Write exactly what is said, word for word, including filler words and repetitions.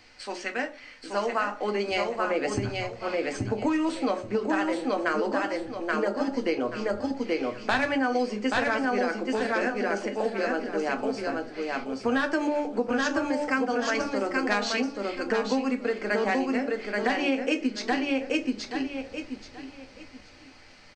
Svou sebe za ova odenje ponevesta. По кој основ бил даден налогот и на колку денови? И на колку денови? Бараме налозите се разбира, ако разбира се објават во јавност. Понатаму го понатаму скандал мајсторот Гаши да одговори пред граѓаните дали е етички, дали е етички